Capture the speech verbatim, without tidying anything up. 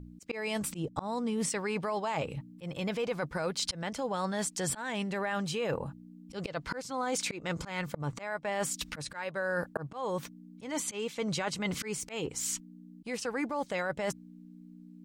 Experience the all-new Cerebral Way, an innovative approach to mental wellness designed around you. You'll get a personalized treatment plan from a therapist, prescriber, or both in a safe and judgment-free space. Your Cerebral therapist